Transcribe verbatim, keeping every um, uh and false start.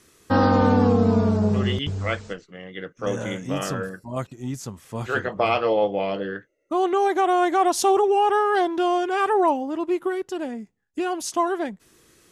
Go to eat breakfast, man. Get a protein yeah, eat bar. Some fuck, eat some fucking. Drink a bottle of water. Oh no, I got a, I got a soda water and uh, an Adderall. It'll be great today. Yeah, I'm starving.